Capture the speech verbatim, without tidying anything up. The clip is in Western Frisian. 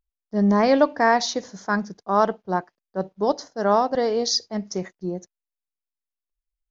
De nije lokaasje ferfangt it âlde plak, dat bot feroudere is en tichtgiet.